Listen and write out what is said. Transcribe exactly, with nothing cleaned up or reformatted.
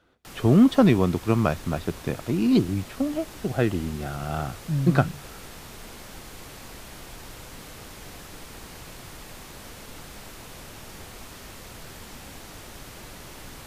조응천 의원도 그런 말씀하셨대요. "이게 의총해가지고 할 일이냐." 그러니까 음.